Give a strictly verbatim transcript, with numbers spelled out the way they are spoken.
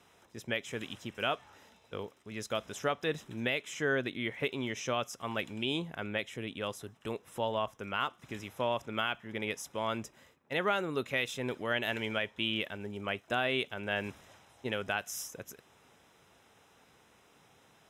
Just make sure that you keep it up. So we just got disrupted. Make sure that you're hitting your shots unlike me, and make sure that you also don't fall off the map, because if you fall off the map, you're going to get spawned in a random location where an enemy might be, and then you might die, and then, you know, that's that's it.